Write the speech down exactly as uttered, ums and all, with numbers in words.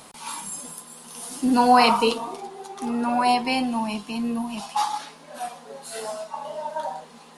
nueve, nueve, nueve, nueve.